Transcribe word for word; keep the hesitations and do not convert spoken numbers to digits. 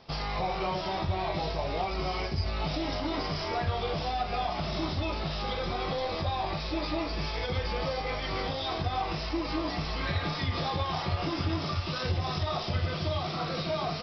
Come down from top of the one line. Push, push, right on the water. Push, push, to the Panamosa. Push, push, in the mission of the living water. Push, push, to the M C Java. Push, push, to the water. With the start, at the start.